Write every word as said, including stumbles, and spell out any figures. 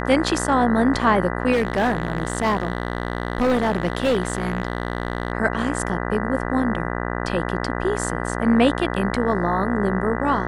Then she saw him untie the queer gun on his saddle, pull it out of a case, and her eyes got big with wonder, take it to pieces and make it into a long, limber rod.